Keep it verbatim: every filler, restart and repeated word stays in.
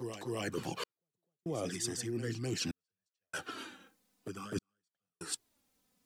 indescribable. While he says he remained motionless, with eyes